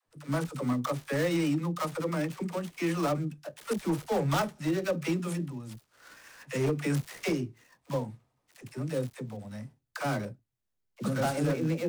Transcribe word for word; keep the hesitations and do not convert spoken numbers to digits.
começa a tomar um café, e aí no café da manhã tinha um pão de queijo lá. Tipo assim, o formato dele era bem duvidoso. Aí eu pensei, bom, isso aqui não deve ser bom, né? Cara, não deve ser...